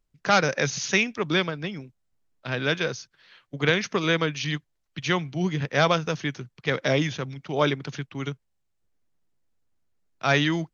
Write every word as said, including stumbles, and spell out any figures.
Cara, é sem problema nenhum. A realidade é essa. O grande problema de pedir hambúrguer é a batata frita. Porque é, é isso, é muito óleo, é muita fritura. Aí o